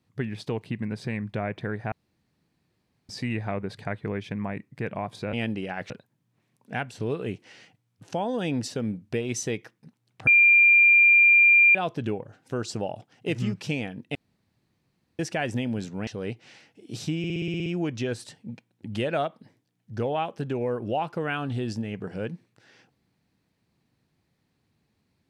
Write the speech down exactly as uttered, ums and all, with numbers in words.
but you're still keeping the same dietary habits. See how this calculation might get offset. And the action. Absolutely. Following some basic out the door, first of all, if mm-hmm. you can. And this guy's name was Randy. He would just get up, go out the door, walk around his neighborhood,